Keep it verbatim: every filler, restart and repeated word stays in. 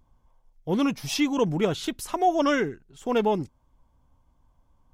오늘은 주식으로 무려 십삼억 원을 손해본